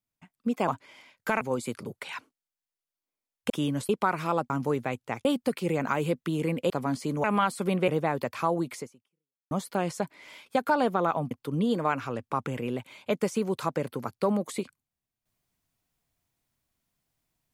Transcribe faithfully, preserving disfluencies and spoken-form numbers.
Mitä karvoisit lukea? Kiinnosti parhaallaan voi väittää heittokirjan aihepiirin eitavan sinua Maassovin veriväytät hauiksesi nostaessa, ja Kalevala on pettu niin vanhalle paperille, että sivut hapertuvat tomuksi,